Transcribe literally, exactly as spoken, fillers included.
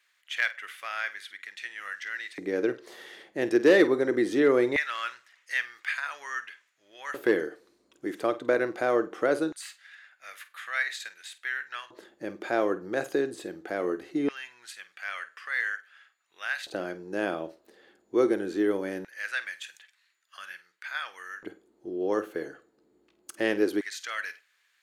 chapter five as we continue our journey together. And today we're going to be zeroing in on empowered warfare. We've talked about empowered presence of Christ and the Spirit now, empowered methods, empowered healings, empowered prayer last time. Now we're going to zero in, as I mentioned, on empowered warfare. And as we get started,